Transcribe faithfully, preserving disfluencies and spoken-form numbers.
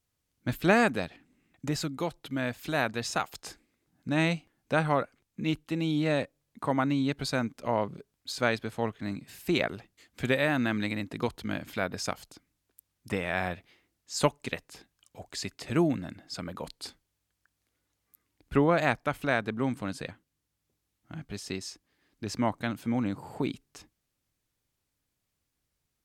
Med fläder. Det är så gott med flädersaft. Nej, där har nittionio komma nio procent av Sveriges befolkning fel. För det är nämligen inte gott med flädersaft. Det är sockret och citronen som är gott. Prova att äta fläderblom får ni se. Ja, precis. Det smakar förmodligen skit.